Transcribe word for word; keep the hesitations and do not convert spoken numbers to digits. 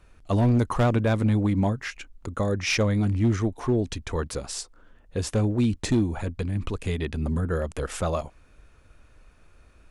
Along the crowded avenue we marched, the guards showing unusual cruelty towards us, as though we too had been implicated in the murder of their fellow.